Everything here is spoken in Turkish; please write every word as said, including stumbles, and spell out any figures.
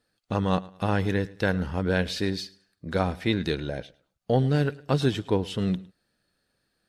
Ama ahiretten habersiz, gafildirler. Onlar azıcık olsun